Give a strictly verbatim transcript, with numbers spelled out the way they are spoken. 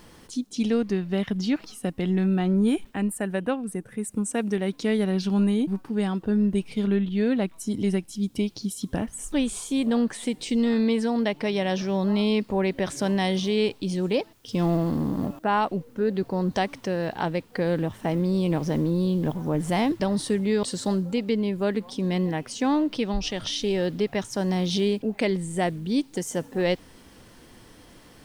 petit îlot de verdure qui s'appelle le Magnier. Anne Salvador, vous êtes responsable de l'accueil à la journée. Vous pouvez un peu me décrire le lieu, l'acti- les activités qui s'y passent? Ici, donc, c'est une maison d'accueil à la journée pour les personnes âgées isolées qui n'ont pas ou peu de contact avec leur famille, leurs amis, leurs voisins. Dans ce lieu, ce sont des bénévoles qui mènent l'action, qui vont chercher des personnes âgées où qu'elles habitent. Ça peut être